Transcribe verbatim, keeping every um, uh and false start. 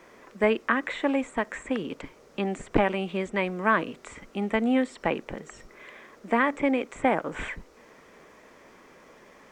they actually succeed in spelling his name right in the newspapers. That in itself